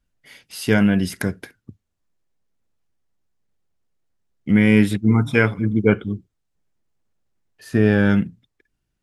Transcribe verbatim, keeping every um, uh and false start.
Si analyse quatre. Mais j'ai des matières obligatoires. C'est euh,